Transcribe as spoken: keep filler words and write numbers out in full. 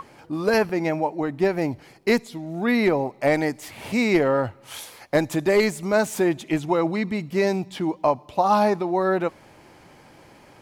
living and what we're giving, it's real and it's here. And today's message is where we begin to apply the word of